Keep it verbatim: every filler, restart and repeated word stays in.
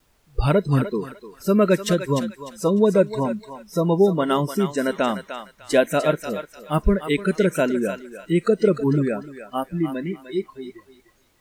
भारत म्हणतो समगच्छध्वं संवदध्वं समवो मनांसी जनताम, ज्याचा अर्थ आपण एकत्र चालूया, एकत्र बोलूया, आपली मने एक होऊया.